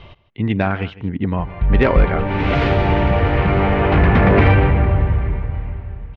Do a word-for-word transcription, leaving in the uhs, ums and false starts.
in die Nachrichten wie immer mit der Olga.